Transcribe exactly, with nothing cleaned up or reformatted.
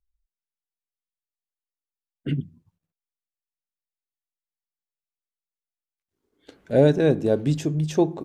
Evet evet ya birçok birçok